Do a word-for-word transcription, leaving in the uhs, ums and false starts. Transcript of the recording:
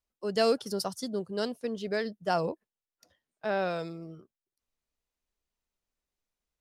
au DAO qu'ils ont sorti, donc Non-Fungible DAO. Euh,